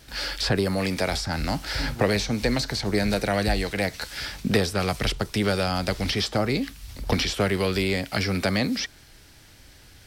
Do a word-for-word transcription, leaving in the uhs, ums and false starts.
seria molt interessant, no? Uh-huh. Però bé, són temes que s'haurien de treballar, jo crec, des de la perspectiva de, de consistori. Consistori vol dir ajuntaments.